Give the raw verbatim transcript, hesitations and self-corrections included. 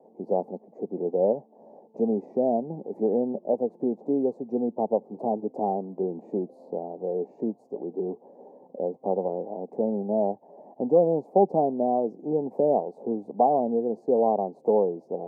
He's often a contributor there. Jimmy Shen, if you're in F X P H D, you'll see Jimmy pop up from time to time doing shoots, uh, various shoots that we do as part of our uh, training there. And joining us full-time now is Ian Fales, whose byline you're going to see a lot on stories. Uh,